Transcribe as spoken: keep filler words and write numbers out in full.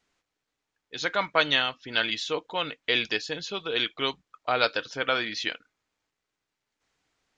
Esa campaña finalizó con el descenso del club a la Tercera División.